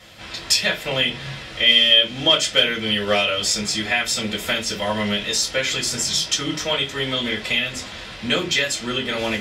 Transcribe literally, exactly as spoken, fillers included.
Definitely uh, much better than the Arado, since you have some defensive armament, especially since it's two twenty-three millimeter cannons. No jet's really going to want to